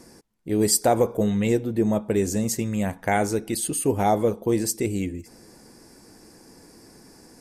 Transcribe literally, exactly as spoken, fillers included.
Eu estava com medo de uma presença em minha casa que sussurrava coisas terríveis.